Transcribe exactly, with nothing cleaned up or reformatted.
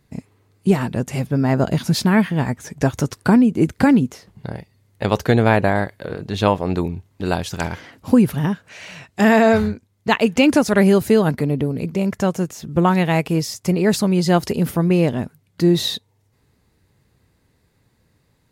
ja, dat heeft bij mij wel echt een snaar geraakt. Ik dacht, dat kan niet, dit kan niet. Nee. En wat kunnen wij daar uh, er zelf aan doen, de luisteraar? Goeie vraag. Um, nou, ik denk dat we er heel veel aan kunnen doen. Ik denk dat het belangrijk is ten eerste om jezelf te informeren. Dus